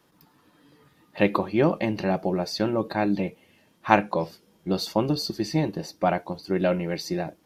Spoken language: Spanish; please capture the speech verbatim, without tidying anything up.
Recogió entre la población local de Járkov los fondos suficientes para construir la universidad.